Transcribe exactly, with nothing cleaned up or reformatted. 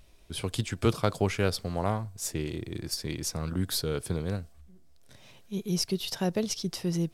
sur qui tu peux te raccrocher à ce moment-là, c'est, c'est, c'est un luxe phénoménal. Et est-ce que tu te rappelles ce qui te faisait